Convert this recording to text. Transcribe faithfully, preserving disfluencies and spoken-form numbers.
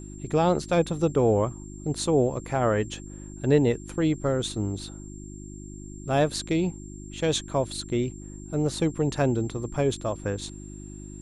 He glanced out of the door and saw a carriage, and in it three persons: Laevsky, Sheshkovsky, and the superintendent of the post office.